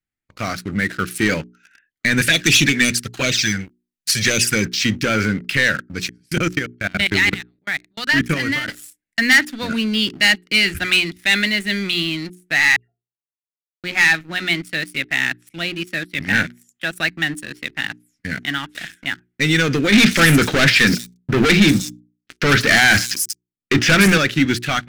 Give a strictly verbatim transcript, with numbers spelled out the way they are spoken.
Holocaust would make her feel. And the fact that she didn't answer the question suggests that she doesn't care, that she's a sociopath. I know, right. Well, that's, totally and, that's and that's what yeah. we need. That is, I mean, feminism means that we have women sociopaths, lady sociopaths, yeah. just like men sociopaths yeah. in office. Yeah. And, you know, the way he framed the question, the way he first asked, it sounded to me like he was talking